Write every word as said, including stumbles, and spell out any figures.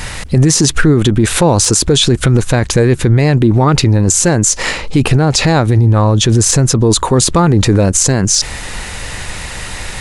And this is proved to be false, especially from the fact that if a man be wanting in a sense, he cannot have any knowledge of the sensibles corresponding to that sense.